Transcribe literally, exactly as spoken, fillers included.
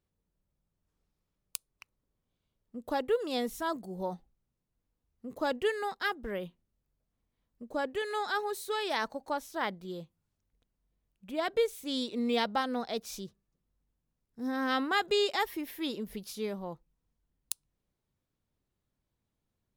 Nkwadu mmiɛnsa gu hɔ. Nkwadu no abere. Nkwadu no ahosuo yɛ akokɔsradeɛ. Dua bi si nnuaba no akyi. Nhahamma bi afifiri mfikyire hɔ.